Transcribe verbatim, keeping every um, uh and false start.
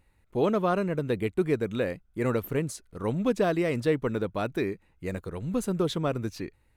போன வாரம் நடந்த கெட் டு கெதர்ல என்னோட ஃபிரண்ட்ஸ் ரொம்ப ஜாலியா என்ஜாய் பண்ணத பாத்து எனக்கு ரொம்ப சந்தோஷமா இருந்துச்சு.